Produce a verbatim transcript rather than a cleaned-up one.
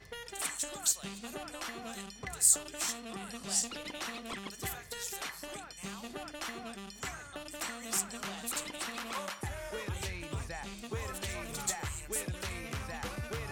The future looks like. I don't know what the solution is. But the fact is that right now, there is no left. Where the ladies at? Where the ladies at? Where the ladies at?